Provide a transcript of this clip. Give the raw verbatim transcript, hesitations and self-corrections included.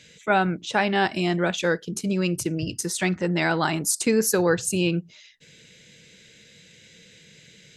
from China and Russia are continuing to meet to strengthen their alliance too. So we're seeing